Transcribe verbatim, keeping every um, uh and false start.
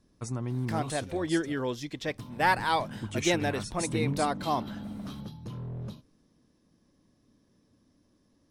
content for your ear holes. You can check that out. Again, that is punting game dot com.